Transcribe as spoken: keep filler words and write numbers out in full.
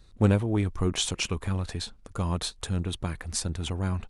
Whenever we approached such localities, the guards turned us back and sent us around.